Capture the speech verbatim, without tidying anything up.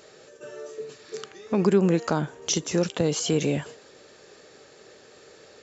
угрюм река четвертая серия